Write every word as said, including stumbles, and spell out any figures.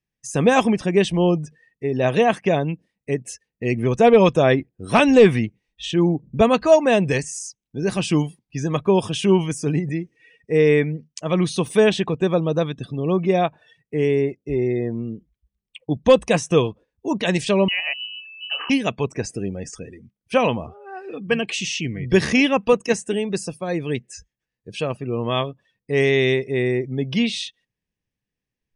שמח ומתחגש מאוד לארח כאן את גבירותיי ורבותיי, רן לוי, שהוא במקור מהנדס, וזה חשוב, כי זה מקור חשוב וסולידי, אבל הוא סופר שכותב על מדע וטכנולוגיה, הוא פודקאסטור, הוא, אני אפשר לומר, בחיר הפודקאסטרים הישראלים, אפשר לומר. בין הקשישים. בחיר הפודקאסטרים בשפה העברית, אפשר אפילו לומר, מגיש